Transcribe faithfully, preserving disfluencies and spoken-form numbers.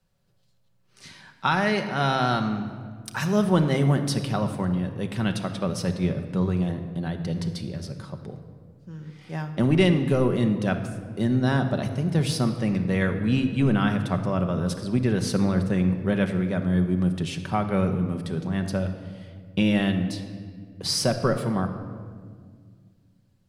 I um I love when they went to California. They kind of talked about this idea of building a, an identity as a couple. Mm, yeah. And we didn't go in depth in that, but I think there's something there. We, you and I have talked a lot about this because we did a similar thing right after we got married. We moved to Chicago, we moved to Atlanta, and separate from our